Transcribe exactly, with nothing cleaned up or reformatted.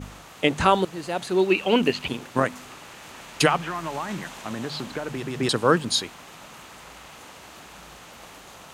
And Tomlin has absolutely owned this team. Right. Jobs are on the line here. I mean, this has got to be a piece of urgency.